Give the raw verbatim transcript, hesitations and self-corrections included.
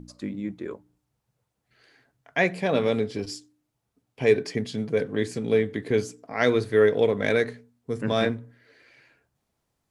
do you do? I kind of only just paid attention to that recently because I was very automatic with mm-hmm. mine.